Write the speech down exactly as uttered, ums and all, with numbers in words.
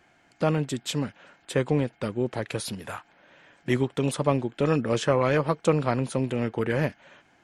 다는 지침을 제공했다고 밝혔습니다. 미국 등 서방국들은 러시아와의 확전 가능성 등을 고려해